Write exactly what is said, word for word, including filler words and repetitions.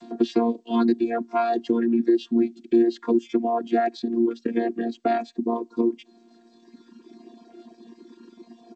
episode on the D M Pod. Joining me this week is Coach Jamal Jackson, who is the head men's basketball coach